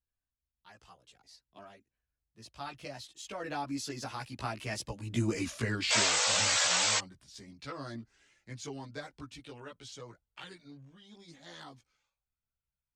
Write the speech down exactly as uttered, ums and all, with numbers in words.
I apologize. All right. This podcast started obviously as a hockey podcast, but we do a fair share of messing around at the same time. And so on that particular episode, I didn't really have